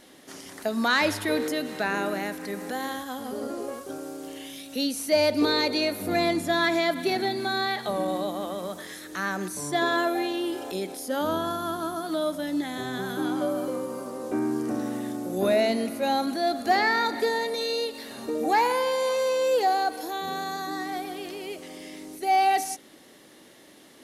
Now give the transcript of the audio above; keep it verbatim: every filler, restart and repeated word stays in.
The maestro took bow after bow. He said, my dear friends, I have given my all. I'm sorry, it's all over now. When from the balcony, way up high, there's